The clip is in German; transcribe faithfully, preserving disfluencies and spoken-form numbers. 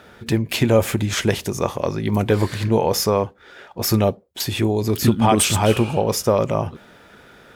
dem Killer für die schlechte Sache. Also jemand, der wirklich nur aus, aus so einer psychosoziopathischen Haltung raus da, da